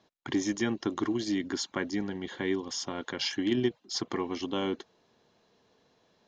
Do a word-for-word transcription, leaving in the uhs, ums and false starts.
Президента Грузии господина Михаила Саакашвили сопровождают